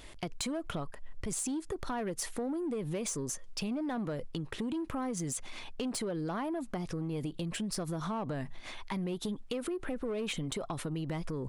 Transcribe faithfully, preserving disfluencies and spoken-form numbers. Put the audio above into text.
at two o'clock, perceived the pirates forming their vessels, ten in number, including prizes, into a line of battle near the entrance of the harbour, and making every preparation to offer me battle.